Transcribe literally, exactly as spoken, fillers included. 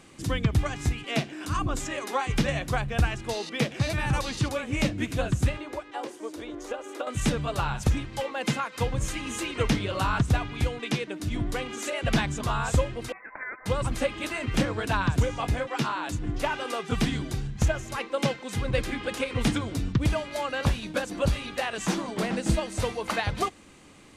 Bringing fresh sea air. I'ma sit right there, crack an ice cold beer. Hey man, I wish you were here, because anywhere else would be just uncivilized. People met taco, it's easy to realize that we only get a few ranges and to maximize. So before well, I'm taking in paradise with my pair of eyes. Gotta love the view, just like the locals when they prepacados do. We don't wanna leave, best believe that it's true, and it's so so a fact.